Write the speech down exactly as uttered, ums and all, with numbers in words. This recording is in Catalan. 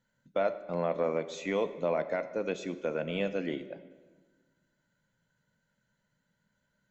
Participat en la redacció de la Carta de Ciutadania de Lleida.